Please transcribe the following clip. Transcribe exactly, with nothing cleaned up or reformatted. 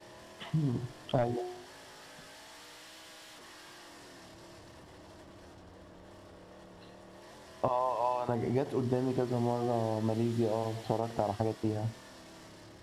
Hmm, aynen. آه، آه، أنا ج جات قدّامي كذا مرّة ماليزيا آه، اتفرّجت على حاجات فيها.